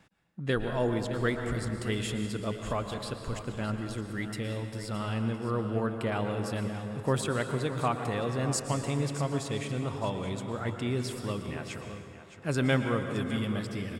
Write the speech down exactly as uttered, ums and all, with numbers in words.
There were always great presentations about projects that pushed the boundaries of retail, design, there were award galas, and of course the requisite cocktails and spontaneous conversation in the hallways where ideas flowed naturally. As a member of the V M S D